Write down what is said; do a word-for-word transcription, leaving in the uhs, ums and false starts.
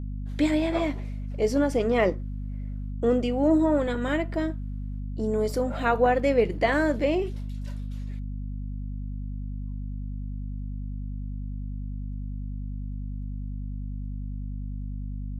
Vea, vea, vea. Es una señal. Un dibujo, una marca. Y no es un jaguar de verdad, ¿ve?